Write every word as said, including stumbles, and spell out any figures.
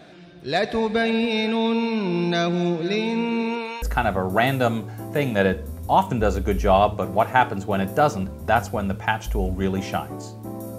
It's kind of a random thing that it often does a good job, but what happens when it doesn't, that's when the patch tool really shines.